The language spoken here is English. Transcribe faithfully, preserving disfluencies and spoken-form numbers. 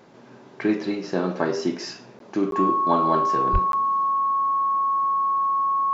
three three seven five six two two one one seven.